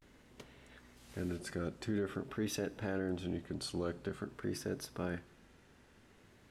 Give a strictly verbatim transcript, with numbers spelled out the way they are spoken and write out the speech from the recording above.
And it's got two different preset patterns, and you can select different presets by